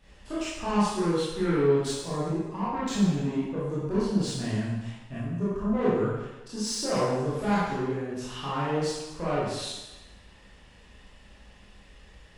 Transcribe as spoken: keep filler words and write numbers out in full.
Such prosperous periods are the opportunity of the businessman and the promoter to sell the factory at its highest price.